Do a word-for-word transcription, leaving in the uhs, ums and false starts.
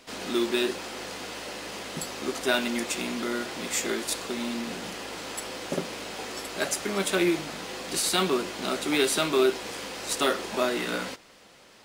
lube it. Look down in your chamber, make sure it's clean. That's pretty much how you disassemble it. Now to reassemble it, start by uh,